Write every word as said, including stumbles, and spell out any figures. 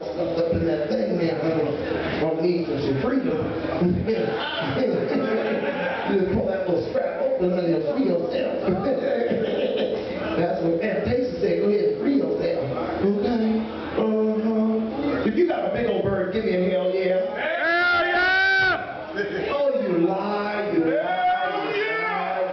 Up in that thing, man, I don't need for some freedom. You just pull that little strap open and you'll free yourself. That's what Fantasia said. Go ahead and free yourself. Okay? Uh-huh. If you got a big old bird, give me a hell yeah. Hell yeah! Oh, you lie, you lie.